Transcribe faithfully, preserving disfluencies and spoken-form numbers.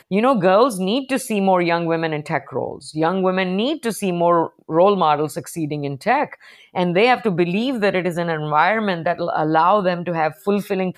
you know, girls need to see more young women in tech roles. Young women need to see more role models succeeding in tech. And they have to believe that it is an environment that will allow them to have fulfilling